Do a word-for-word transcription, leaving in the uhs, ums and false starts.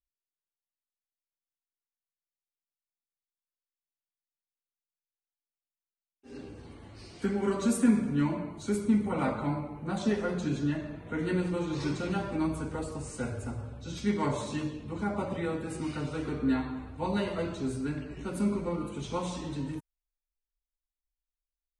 W tym uroczystym dniu wszystkim Polakom, naszej ojczyźnie, pragniemy złożyć życzenia płynące prosto z serca, życzliwości, ducha patriotyzmu każdego dnia, wolnej ojczyzny, szacunku wobec przeszłości i dziedzictwa.